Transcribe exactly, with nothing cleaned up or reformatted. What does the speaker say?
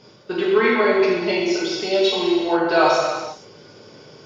The debris ring contained substantially more dust